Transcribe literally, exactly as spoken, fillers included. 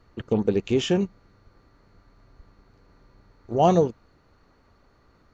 complication. One of